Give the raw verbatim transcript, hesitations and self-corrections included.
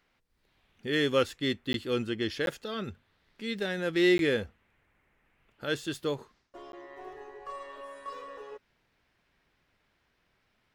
He, was geht dich unser Geschäft an? Geh deiner Wege, heißt es doch.